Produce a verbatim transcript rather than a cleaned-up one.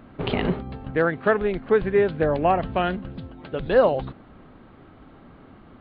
They're incredibly inquisitive. They're a lot of fun. The milk